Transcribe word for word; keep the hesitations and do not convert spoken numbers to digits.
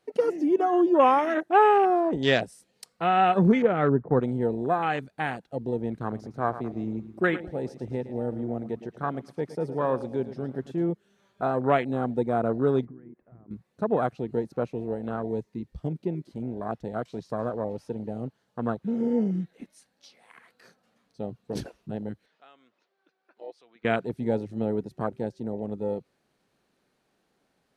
Because you know who you are. Ah, yes. Uh, we are recording here live at Oblivion Comics and Coffee, the great place to hit wherever you want to get your comics fix, as well as a good drink or two. Uh, right now, they got a really great, um, couple actually great specials right now with the Pumpkin King Latte. I actually saw that while I was sitting down. I'm like, oh, it's Jack. So, from Nightmare. Um, also, we got, if you guys are familiar with this podcast, you know, one of the